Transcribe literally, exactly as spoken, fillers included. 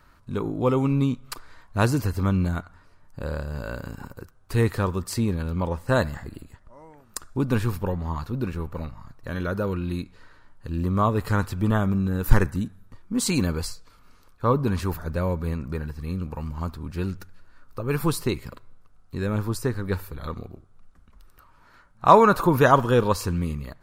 ولو أني لازلت أتمنى تيكر ضد سينا للمرة الثانية حقيقة. ودنا نشوف بروموهات ودنا نشوف بروموهات يعني العداوة اللي اللي ماضي كانت بناء من فردي من سينا بس، فودنا نشوف عداوة بين بين الاثنين وبروموهات وجلد. طبعا يفوز تيكر، إذا ما يفوز تيكر قفل على الموضوع، أو أن تكون في عرض غير رسلمانيا.